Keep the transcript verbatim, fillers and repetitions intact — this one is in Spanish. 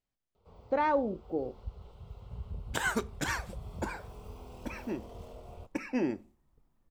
Trauco.